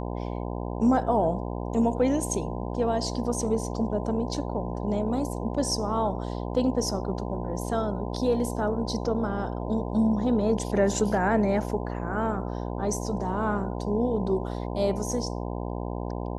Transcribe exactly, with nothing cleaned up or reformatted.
Uma, ó, é uma coisa assim, que eu acho que você vai ser completamente contra, né? Mas o pessoal, tem um pessoal que eu tô conversando, que eles falam de tomar um, um remédio pra ajudar, né, a focar, a estudar, tudo. É, você